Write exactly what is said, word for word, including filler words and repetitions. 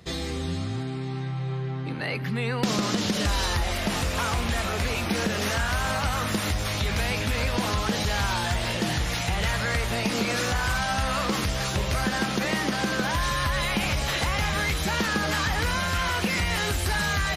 You make me wanna die. I'll never be good enough. You make me wanna die. And everything you love will burn up in the light. And every time I look inside